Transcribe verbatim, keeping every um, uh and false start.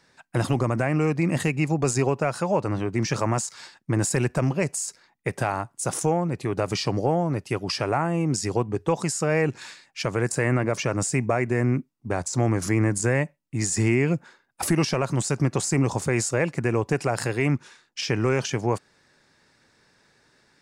אנחנו גם עדיין לא יודעים איך הגיבו בזירות האחרות, אנחנו יודעים שחמאס מנסה לתמרץ את הצפון, את יהודה ושומרון, את ירושלים, זירות בתוך ישראל. שווה לציין אגב שהנשיא ביידן בעצמו מבין את זה, הזהיר, אפילו שלח נושאת מטוסים לחופי ישראל כדי לאותת לאחרים שלא יחשבו